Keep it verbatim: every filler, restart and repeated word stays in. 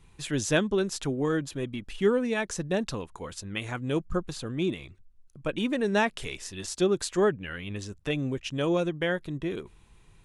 This resemblance to words may be purely accidental, of course, and may have no purpose or meaning, but even in that case it is still extraordinary and is a thing which no other bear can do.